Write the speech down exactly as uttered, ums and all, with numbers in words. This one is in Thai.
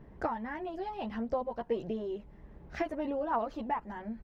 ก่อนหน้านี้ก็ยังเห็นทำตัวปกติดีใครจะไปรู้หรอว่าคิดแบบนั้น